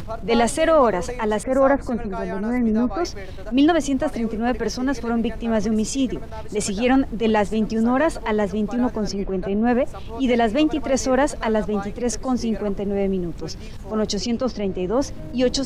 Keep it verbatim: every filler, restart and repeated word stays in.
De las cero horas a las cero horas con cincuenta y nueve minutos, mil novecientas treinta y nueve personas fueron víctimas de homicidio. Le siguieron de las veintiuna horas a las veintiuna con cincuenta y nueve y de las veintitrés horas a las veintitrés con cincuenta y nueve minutos, con ochocientos treinta y dos y ochocientos